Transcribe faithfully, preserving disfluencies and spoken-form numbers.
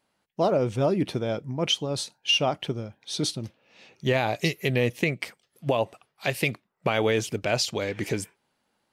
A lot of value to that, much less shock to the system. Yeah. And I think, well, I think my way is the best way because